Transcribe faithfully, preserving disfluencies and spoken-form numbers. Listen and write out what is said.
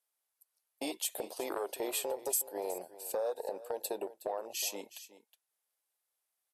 Each complete rotation of the screen fed and printed one sheet.